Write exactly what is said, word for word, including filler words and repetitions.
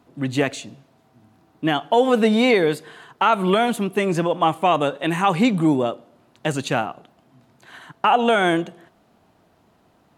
rejection. Now, over the years, I've learned some things about my father and how he grew up as a child. I learned